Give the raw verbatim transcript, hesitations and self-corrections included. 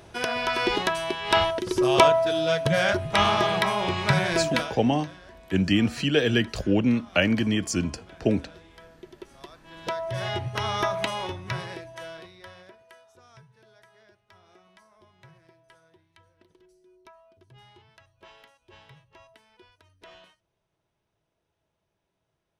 Zu Komma, in den viele Elektroden eingenäht sind. Punkt.